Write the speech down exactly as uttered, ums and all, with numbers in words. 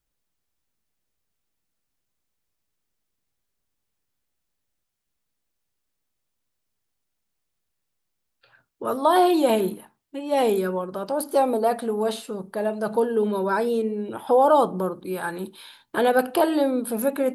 والله هي هي هي هي برضه هتعوز تعمل اكل ووش والكلام ده كله مواعين حوارات برضه يعني. انا بتكلم في فكرة